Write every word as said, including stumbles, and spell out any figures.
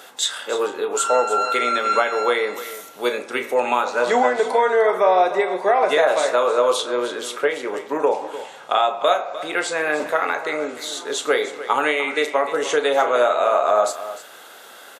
It was it was horrible getting them right away within three four months. That's, you were in the corner of uh, Diego Corrales. Yes, that, that was that was it was, it was crazy. It was brutal. Uh, but Peterson and Khan, I think it's, it's great. one hundred eighty days, but I'm pretty sure they have a, a, a